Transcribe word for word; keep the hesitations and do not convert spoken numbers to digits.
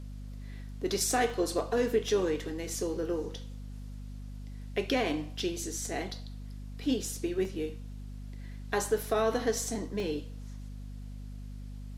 The disciples were overjoyed when they saw the Lord. Again, Jesus said, "Peace be with you. As the Father has sent me,